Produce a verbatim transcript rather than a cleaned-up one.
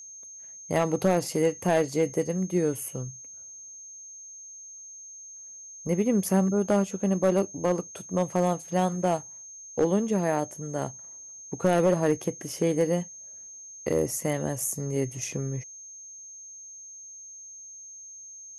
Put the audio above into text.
Yani bu tarz şeyleri tercih ederim diyorsun. Ne bileyim sen böyle daha çok hani balık, balık tutma falan filan da olunca hayatında bu kadar böyle hareketli şeyleri e, sevmezsin diye düşünmüş.